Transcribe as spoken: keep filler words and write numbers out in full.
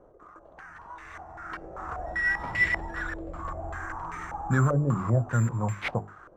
Nu har nyheten nått stopp.